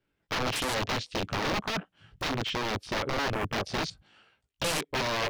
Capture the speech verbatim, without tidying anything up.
начинает расти калорка, там начинается родовый процесс, и э,